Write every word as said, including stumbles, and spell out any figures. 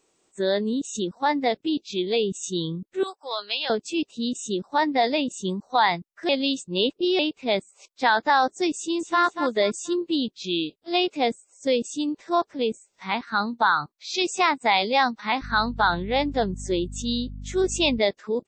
择你喜欢的壁纸类型。如果没有具体喜欢的类型，换 Playlist Latest 找到最新发布的新壁纸。Latest 最新 Top List 排行榜是下载量排行榜 Random 随机出现的图